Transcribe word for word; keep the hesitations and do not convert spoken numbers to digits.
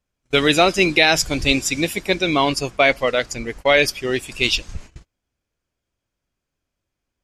The resulting gas contains significant amounts of byproducts and requires purification.